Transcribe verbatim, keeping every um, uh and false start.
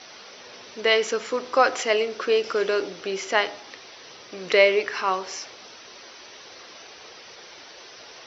There is a food court selling Kueh Kodok beside Derrick's house.